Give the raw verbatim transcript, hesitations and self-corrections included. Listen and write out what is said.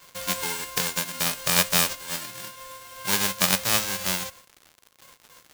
People reported about more than five thousand homes